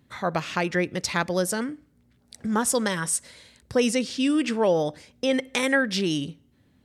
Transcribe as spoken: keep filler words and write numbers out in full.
carbohydrate metabolism. Muscle mass plays a huge role in energy